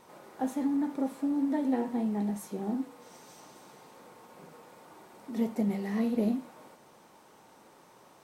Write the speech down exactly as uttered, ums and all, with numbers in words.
hacer una profunda y larga inhalación, retén el aire